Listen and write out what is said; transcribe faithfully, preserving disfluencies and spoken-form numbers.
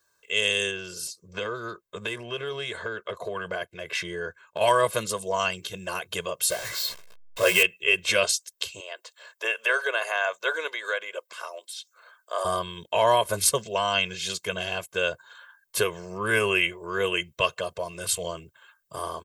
is they're they literally hurt a quarterback next year. Our offensive line cannot give up sacks. Like it, it just can't. They're gonna have. They're gonna be ready to pounce. Um, our offensive line is just gonna have to to really, really buck up on this one. Um,